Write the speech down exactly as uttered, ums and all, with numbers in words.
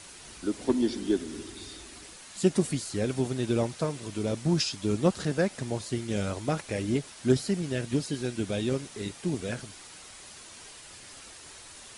le premier juillet deux mille dix. C'est officiel, vous venez de l'entendre de la bouche de notre évêque, Monseigneur Marc Hayet. Le séminaire diocésain de Bayonne est ouvert